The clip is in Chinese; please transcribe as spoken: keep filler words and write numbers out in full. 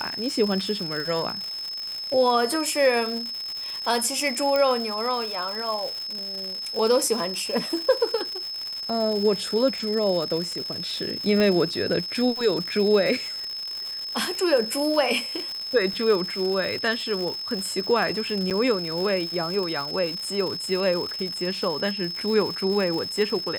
啊？你喜欢吃什么肉啊？我就是，呃，其实猪肉、牛肉、羊肉，嗯，我都喜欢吃。呃，我除了猪肉我都喜欢吃，因为我觉得猪有猪味。啊，猪有猪味。对，猪有猪味，但是我很奇怪，就是牛有牛味，羊有羊味，鸡有鸡味，我可以接受，但是猪有猪味，我接受不了。